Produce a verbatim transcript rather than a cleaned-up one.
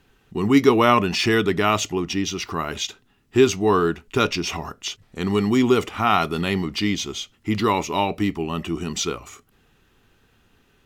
When we go out and share the gospel of Jesus Christ, His word touches hearts. And when we lift high the name of Jesus, He draws all people unto Himself.